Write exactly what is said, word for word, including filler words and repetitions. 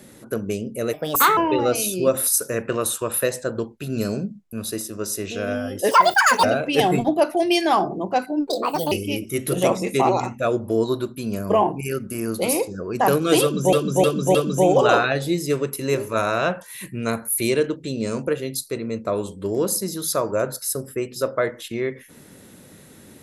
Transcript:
também, ela é conhecida pela Ai. sua, é, pela sua festa do pinhão. Não sei se você já Hum, eu já ouvi falar do pinhão, nunca comi não, nunca comi. Mas eu sei que E tu eu já tem que ouvi falar. experimentar o bolo do pinhão. Pronto. Meu Deus do céu. Eita, Então nós bem vamos, bom, vamos, bom, vamos, bom vamos em bolo. Lages e eu vou te levar na Feira do Pinhão para a gente experimentar os doces e os salgados que são feitos a partir